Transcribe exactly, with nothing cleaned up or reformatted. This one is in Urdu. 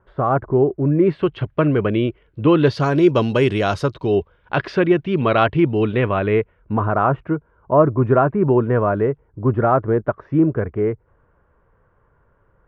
ساٹھ کو انیس سو چھپن میں بنی دو لسانی بمبئی ریاست کو اکثریتی مراٹھی بولنے والے مہاراشٹر اور گجراتی بولنے والے گجرات میں تقسیم کر کے